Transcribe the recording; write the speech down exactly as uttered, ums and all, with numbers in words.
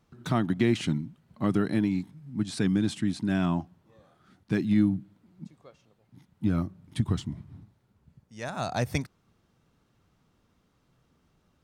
congregation, are there any, would you say, ministries now yeah. that you... Too questionable. Yeah, too questionable. Yeah, I think